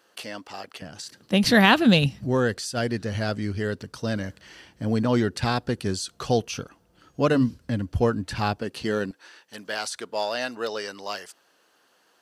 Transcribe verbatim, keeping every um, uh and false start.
Cam podcast. Thanks for having me. We're excited to have you here at the clinic, and we know your topic is culture. What an, an important topic here in, in basketball and really in life.